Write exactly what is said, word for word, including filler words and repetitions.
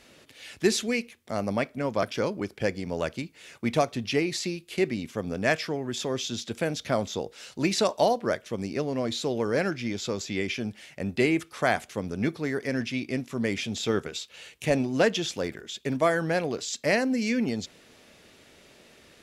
This week on the Mike Novak Show with Peggy Malecki, we talked to J C Kibbe from the Natural Resources Defense Council, Lisa Albrecht from the Illinois Solar Energy Association, and Dave Kraft from the Nuclear Energy Information Service. Can legislators, environmentalists, and the unions